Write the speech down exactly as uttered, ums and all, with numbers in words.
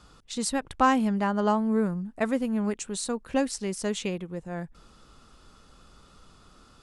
She swept by him down the long room, everything in which was so closely associated with her.